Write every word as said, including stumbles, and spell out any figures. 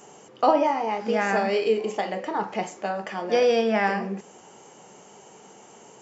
oh ya ya I think so it it's like the kind of pastel colour things